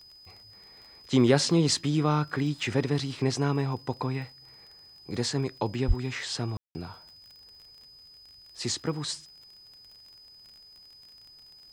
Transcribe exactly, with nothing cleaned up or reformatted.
tím jasněji zpívá klíč ve dveřích neznámého pokoje, kde se mi objevuješ samotná. Jsi zprvu